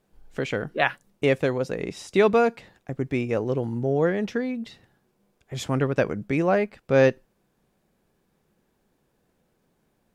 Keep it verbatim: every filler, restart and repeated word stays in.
For sure. Yeah. If there was a steelbook, I would be a little more intrigued. I just wonder what that would be like, but